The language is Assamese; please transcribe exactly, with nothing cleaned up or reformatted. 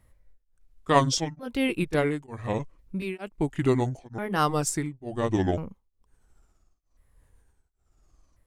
কাঞ্চনমাটিৰ ইটাৰে গঢ়া বিৰাট পকী দলংখনৰ নাম আছিল বগা দলং।